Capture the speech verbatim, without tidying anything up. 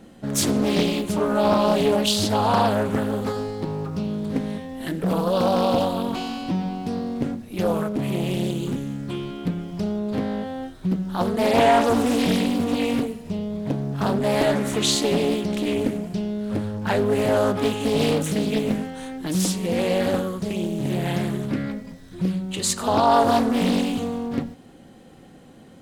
to me for all your sorrow and all your pain. I'll never leave you, I'll never forsake you. I will be here for you until the end. Just call on me.